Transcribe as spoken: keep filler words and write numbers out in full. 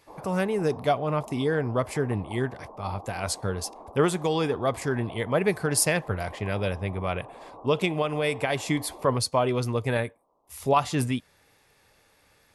McElhenney that got one off the ear and ruptured an ear? I'll have to ask Curtis. There was a goalie that ruptured an ear. It might have been Curtis Sanford, actually, now that I think about it. Looking one way, guy shoots from a spot he wasn't looking at, flushes the